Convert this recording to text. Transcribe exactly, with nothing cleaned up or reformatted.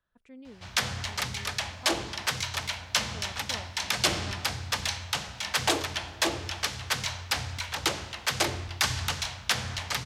Afternoon.